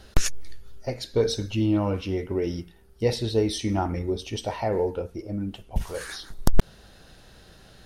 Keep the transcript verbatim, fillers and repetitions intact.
Experts of genealogy agree yesterday's tsunami was just a herald of the imminent apocalypse.